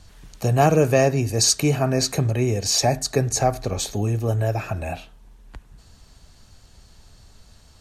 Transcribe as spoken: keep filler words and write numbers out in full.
Dyna ryfedd i ddysgu hanes Cymru i'r set gyntaf dros ddwy flynedd a hanner.